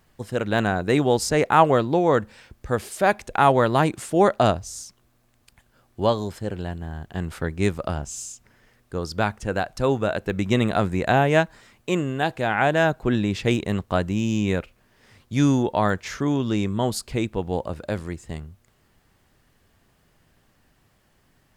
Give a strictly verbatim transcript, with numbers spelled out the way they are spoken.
اغفر لنا. They will say, our Lord, perfect our light for us. واغفر لنا, and forgive us. Goes back to that tawbah at the beginning of the ayah. إنك على كل شيء قدير. You are truly most capable of everything.